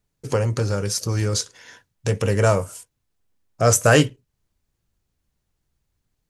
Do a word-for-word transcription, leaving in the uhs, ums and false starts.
para empezar estudios de pregrado. Hasta ahí.